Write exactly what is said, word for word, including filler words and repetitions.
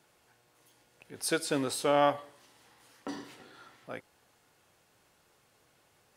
It sits in the saw like